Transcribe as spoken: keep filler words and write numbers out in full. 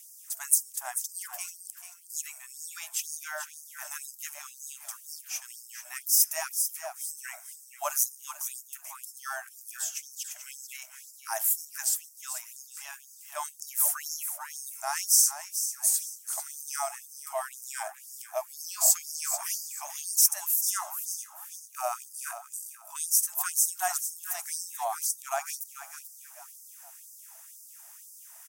spend some time thinking, getting to know each other, and then give you a little direction, your next steps, wondering what is it like to be part of this church community. I think this will really help you. Don't be afraid, you're nice, coming out and partying out. Uh, we also invite you, Winston Field. Uh, yeah, Winston Field, sometimes you think I'm lost, but I got, I got, you got.